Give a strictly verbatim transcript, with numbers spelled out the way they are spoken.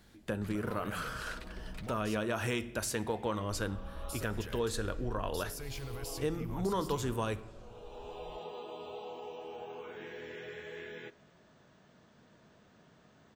virran tai ja, ja heittää sen kokonaan sen ikään kuin toiselle uralle. En, mun on tosi vaikea.